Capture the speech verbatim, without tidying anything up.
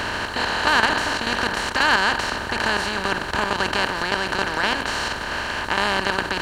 But you could start because you would probably get really good rent and it would be